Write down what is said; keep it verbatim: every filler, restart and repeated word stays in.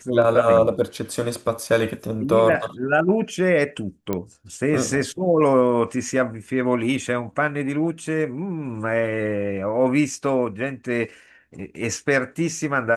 La, la- la assolutamente. percezione spaziale che ti è Lì La, intorno. la luce è tutto. Se, se Mm. solo ti si affievolisce un panne di luce, mm, eh, ho visto gente eh, espertissima andare